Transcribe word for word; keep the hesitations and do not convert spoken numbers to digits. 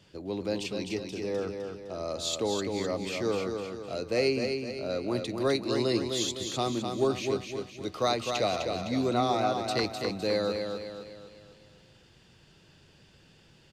that we'll eventually get to their uh, story here, I'm sure. Uh, they uh, went to great lengths to come and worship the Christ child, and you and I ought to take from there